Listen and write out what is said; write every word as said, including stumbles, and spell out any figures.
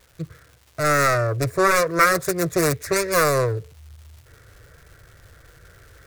uh, before launching into a tra- uh,